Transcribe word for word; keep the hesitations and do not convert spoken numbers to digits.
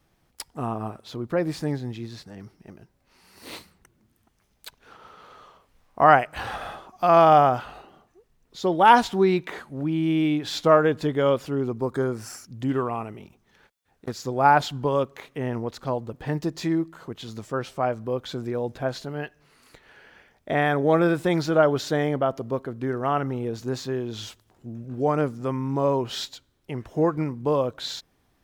Uh, so we pray these things in Jesus' name. Amen. All right. Uh, so last week we started to go through the book of Deuteronomy. It's the last book in what's called the Pentateuch, which is the first five books of the Old Testament. And one of the things that I was saying about the book of Deuteronomy is this is one of the most important books